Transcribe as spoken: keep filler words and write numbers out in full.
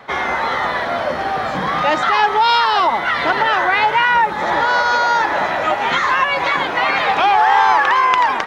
That's that wall! Come on, Raiders!